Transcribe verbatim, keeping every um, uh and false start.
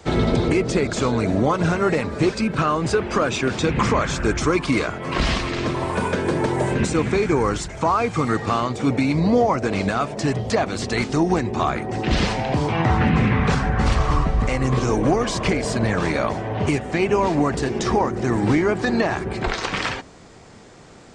It takes only one hundred fifty pounds of pressure to crush the trachea. So Fedor's five hundred pounds would be more than enough to devastate the windpipe. And in the worst case scenario, if Fedor were to torque the rear of the neck,